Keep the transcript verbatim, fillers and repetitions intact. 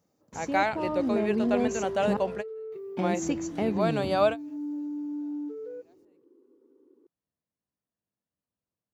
Acá le tocó vivir totalmente una tarde completa. Y bueno, y ahora